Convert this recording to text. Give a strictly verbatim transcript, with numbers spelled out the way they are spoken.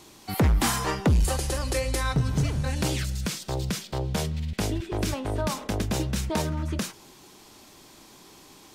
This is my song, Pixel Music.